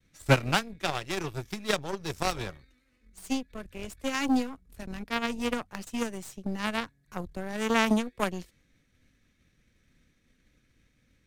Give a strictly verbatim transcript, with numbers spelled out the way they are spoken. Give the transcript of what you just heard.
Fernán Caballero, Cecilia Molde Faber. Sí, porque este año Fernán Caballero ha sido designada autora del año por el